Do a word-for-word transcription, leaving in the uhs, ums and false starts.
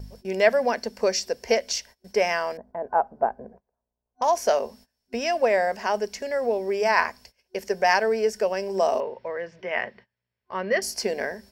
You never want to push the pitch, down, and up button. Also, be aware of how the tuner will react if the battery is going low or is dead. On this tuner,